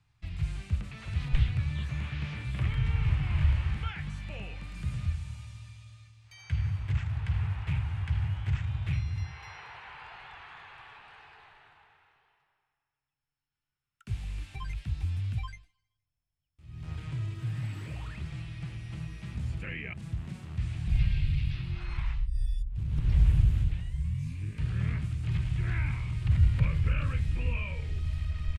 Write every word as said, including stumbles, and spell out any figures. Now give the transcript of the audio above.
Barbaric blow!